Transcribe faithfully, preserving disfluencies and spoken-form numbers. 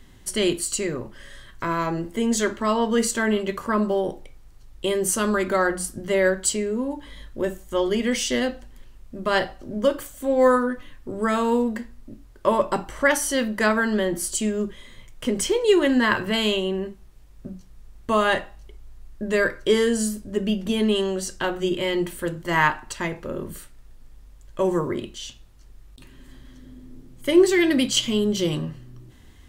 States too. Um, things are probably starting to crumble in some regards there too with the leadership, but look for rogue, oh, oppressive governments to continue in that vein, but there is the beginnings of the end for that type of overreach. Things are going to be changing.